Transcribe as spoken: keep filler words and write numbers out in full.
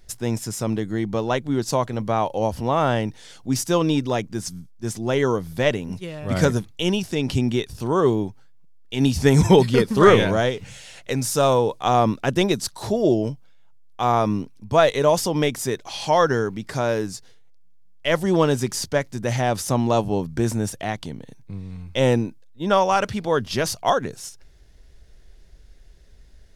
things to some degree, but like we were talking about offline, we still need like this this layer of vetting, yeah. because right. if anything can get through, anything will get through, right. right? And so um, I think it's cool, um, but it also makes it harder because everyone is expected to have some level of business acumen. Mm. And, you know, a lot of people are just artists.